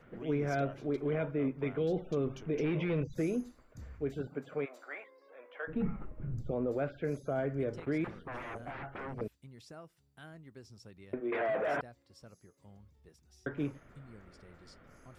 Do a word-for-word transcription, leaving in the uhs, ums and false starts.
we have we, we have the, the Gulf of the Aegean Sea, which is between Greece and Turkey. So on the western side, we have Greece. In yourself and your business idea, we have a step to set up your own business. Turkey. In the early stages on